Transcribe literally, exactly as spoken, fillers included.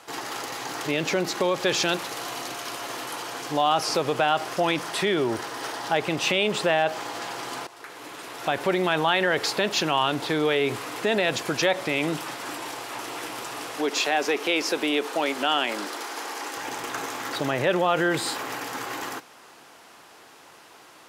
the entrance coefficient, loss of about zero point two. I can change that by putting my liner extension on to a thin edge projecting, which has a K sub E of zero point nine. So my headwaters